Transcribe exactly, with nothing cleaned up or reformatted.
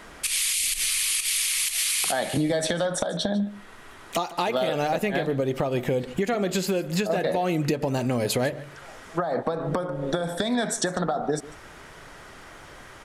All right, can you guys hear that sidechain? I, I can. I think okay. everybody probably could. You're talking about just the just okay. that volume dip on that noise, right? Right, but but the thing that's different about this